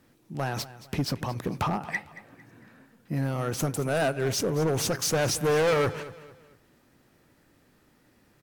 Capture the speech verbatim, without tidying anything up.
last piece of pumpkin pie, you know, or something like that. There's a little success there. Or